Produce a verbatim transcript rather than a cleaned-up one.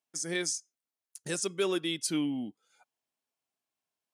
his his ability to